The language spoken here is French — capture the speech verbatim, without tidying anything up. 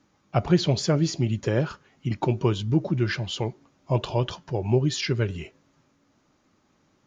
Après son service militaire, il compose beaucoup de chansons, entre autres pour Maurice Chevalier.